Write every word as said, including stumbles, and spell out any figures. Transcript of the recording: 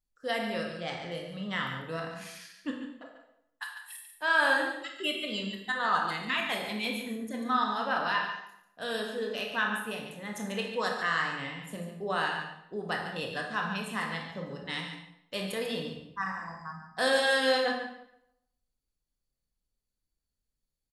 เพื่อนเยอะแยะเลยไม่เหงาด้วยเออก็คิดอย่างนี้มาตลอดแหละไม่แต่อันเนี้ยฉันฉันมองว่าแบบว่าเออคือไอ้ความเสี่ยงฉันนะฉันไม่ได้กลัวตายนะฉันกลัวอุบัติเหตุแล้วทำให้ฉันนะสมมตินะเป็นเจ้าหญิงตายเออ